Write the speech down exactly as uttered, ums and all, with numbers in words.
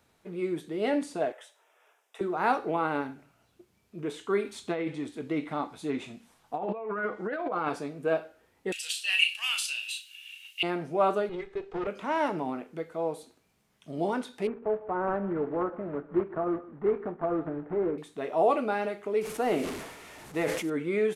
and use the insects to outline discrete stages of decomposition, although re realizing that it's a steady process, and whether you could put a time on it, because once people find you're working with deco decomposing pigs, they automatically think that you're using